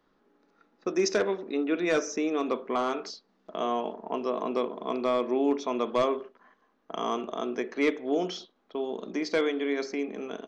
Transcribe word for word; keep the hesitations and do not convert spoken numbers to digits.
So these type of injury are seen on the plants, uh, on the on the on the roots, on the bulb, uh, and they create wounds. So these type of injury are seen in